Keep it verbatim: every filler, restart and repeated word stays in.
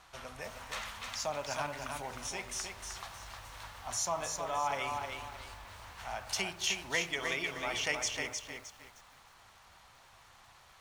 Sonnet one hundred forty-six, a sonnet that I uh, teach regularly in my Shakespeare